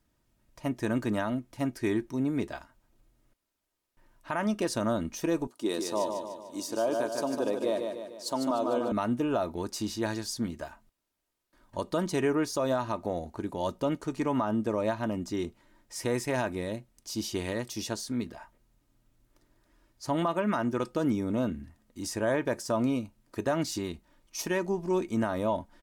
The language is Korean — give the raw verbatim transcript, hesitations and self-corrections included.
텐트는 그냥 텐트일 뿐입니다. 하나님께서는 출애굽기에서 이스라엘 백성들에게 성막을 만들라고 지시하셨습니다. 어떤 재료를 써야 하고 그리고 어떤 크기로 만들어야 하는지 세세하게 지시해 주셨습니다. 성막을 만들었던 이유는 이스라엘 백성이 그 당시 출애굽으로 인하여